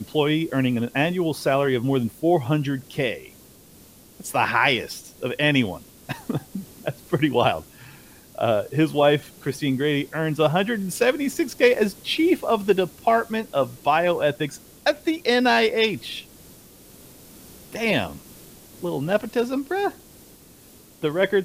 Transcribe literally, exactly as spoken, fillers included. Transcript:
employee earning an annual salary of more than four hundred K. That's the highest of anyone. That's pretty wild. Uh, his wife, Christine Grady, earns one hundred seventy-six K as chief of the Department of Bioethics at the N I H. Damn. Little nepotism, bruh. The record